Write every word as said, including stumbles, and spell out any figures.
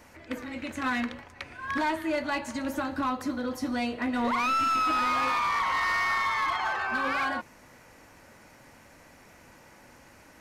It's been a good time. Lastly, I'd like to do a song called Too Little Too Late. I know a lot of people can relate. I know a lot of